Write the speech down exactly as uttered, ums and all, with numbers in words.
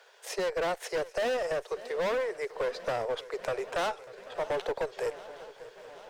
Sia grazie a te e a tutti voi di questa ospitalità, sono molto contento.